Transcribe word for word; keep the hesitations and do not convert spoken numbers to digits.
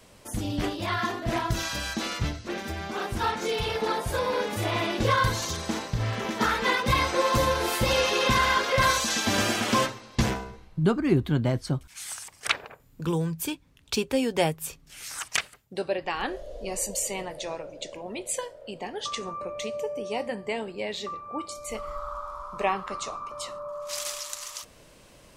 Dobro jutro, deco. Glumci čitaju deci. Dobar dan, ja sam Sena Đorović glumica i danas ću vam pročitati jedan deo Ježeve kućice Branka Ćopića.